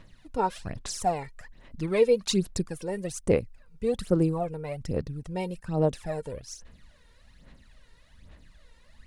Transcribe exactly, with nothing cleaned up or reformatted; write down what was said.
Pufflet, sack. The raven chief took a slender stick, beautifully ornamented with many colored feathers.